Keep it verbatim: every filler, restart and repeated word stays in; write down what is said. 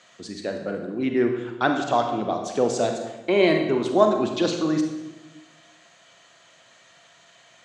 Was these guys better than we do? I'm just talking about skill sets. And there was one that was just released